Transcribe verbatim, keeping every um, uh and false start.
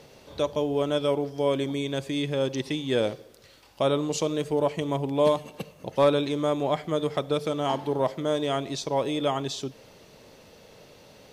اتقوا ونذروا الظالمين فيها جثيا. قال المصنف رحمه الله: وقال الإمام أحمد حدثنا عبد الرحمن عن إسرائيل عن السد